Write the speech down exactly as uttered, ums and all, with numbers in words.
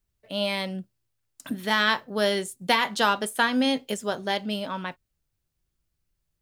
And that was that job assignment is what led me on my